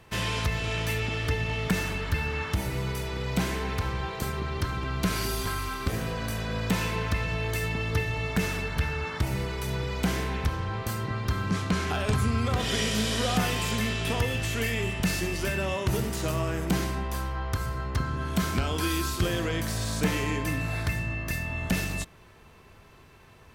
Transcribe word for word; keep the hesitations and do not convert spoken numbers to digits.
Since that olden time, now these lyrics seem